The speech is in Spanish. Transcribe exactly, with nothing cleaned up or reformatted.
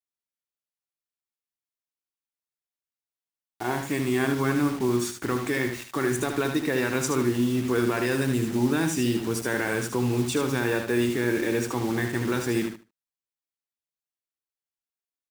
Ah, genial. Bueno, pues creo que con esta plática ya resolví pues varias de mis dudas y pues te agradezco mucho. O sea, ya te dije, eres como un ejemplo a seguir